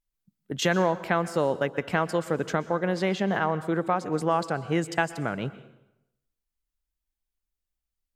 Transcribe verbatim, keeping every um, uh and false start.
general counsel, like the counsel for the Trump Organization, Alan Futerfas, it was lost on his testimony.